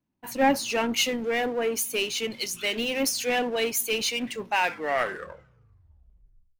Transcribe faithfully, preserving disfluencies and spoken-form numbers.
Hathras Junction railway station is the nearest railway station to Baghraya.